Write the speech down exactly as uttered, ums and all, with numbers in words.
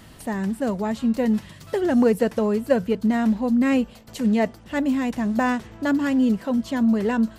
sáng giờ Washington, tức là mười giờ tối giờ Việt Nam hôm nay, Chủ nhật hai mươi hai tháng ba năm hai nghìn không trăm mười lăm,